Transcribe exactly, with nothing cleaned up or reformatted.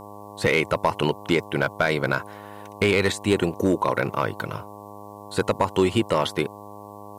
Se ei tapahtunut tiettynä päivänä, ei edes tietyn kuukauden aikana. Se tapahtui hitaasti,